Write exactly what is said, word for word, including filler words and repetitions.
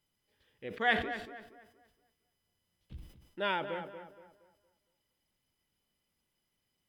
In practice? Nah, bro.